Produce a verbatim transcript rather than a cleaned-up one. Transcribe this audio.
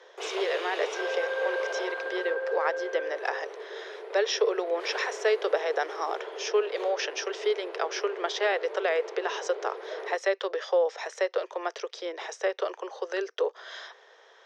مع الأسئلة فيها تكون كتير كبيرة وعديدة من الأهل. بلشوا قولون شو حسيتوا بهيدا النهار، شو الإيموشن، شو الفيلينج أو شو المشاعر اللي طلعت بلحظتها. حسيتوا بخوف، حسيتوا أنكم متروكين، حسيتوا أنكم خذلتوا،